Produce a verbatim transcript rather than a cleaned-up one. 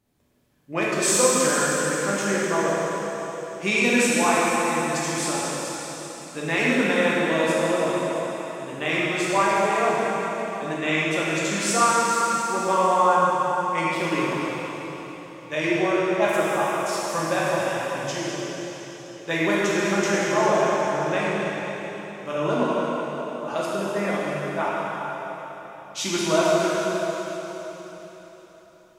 went to sojourn in the country of Moab, he and his wife and his two sons. The name of the man was Elimelech, and the name of his wife Naomi, and the names of his two sons were Mahlon and Chilion. They were Ephrathites from Bethlehem in Judah. They went to the country of Moab and remained there. But Elimelech, the husband of Naomi, died. She was left